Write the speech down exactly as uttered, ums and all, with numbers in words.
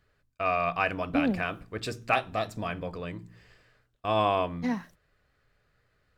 uh, item on Bandcamp, mm. which is that that's mind-boggling. Um, yeah.